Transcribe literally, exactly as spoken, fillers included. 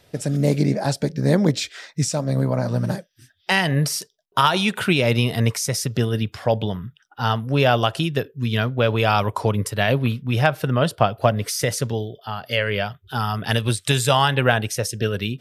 it's a negative aspect to them, which is something we want to eliminate. And are you creating an accessibility problem? Um, we are lucky that we, you know, where we are recording today, we we have for the most part quite an accessible uh, area, um, and it was designed around accessibility.